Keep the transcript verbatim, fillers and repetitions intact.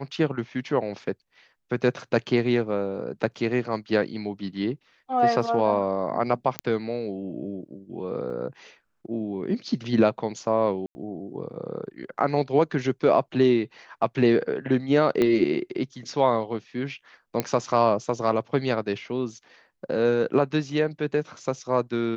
garantir le futur, en fait. Peut-être d'acquérir euh, d'acquérir un bien immobilier, que Ouais, ce voilà. soit un appartement ou, ou, ou, euh, ou une petite villa comme ça, ou, ou, euh, un endroit que je peux appeler, appeler euh, le mien et, et qu'il soit un refuge. Donc, ça sera, ça sera la première des choses. Euh, la deuxième, peut-être, ça sera